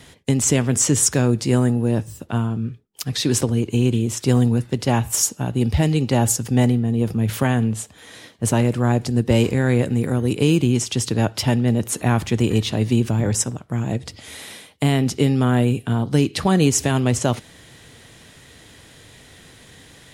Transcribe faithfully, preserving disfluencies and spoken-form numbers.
in San Francisco dealing with, um, actually it was the late eighties, dealing with the deaths, uh, the impending deaths of many, many of my friends as I had arrived in the Bay Area in the early eighties, just about ten minutes after the H I V virus arrived. And in my uh, late twenties, found myself